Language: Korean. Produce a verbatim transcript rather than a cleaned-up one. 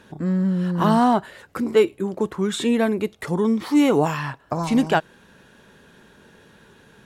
음. 아, 근데 요거 돌싱이라는 게 결혼 후에 와, 어. 뒤늦게